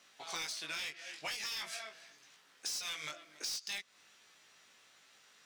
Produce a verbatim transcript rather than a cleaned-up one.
class today. We have some stick